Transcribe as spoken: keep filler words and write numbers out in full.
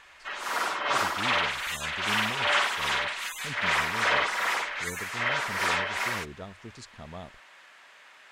where the ground can be overflowed after it has come up.